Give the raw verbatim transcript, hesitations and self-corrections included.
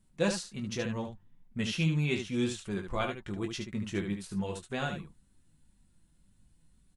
Thus, in general, machinery is used for the product to which it contributes the most value.